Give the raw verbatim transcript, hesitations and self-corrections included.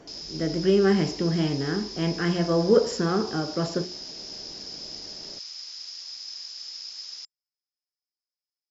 The, the green one has two hand ah, and I have a words ah, apostrophe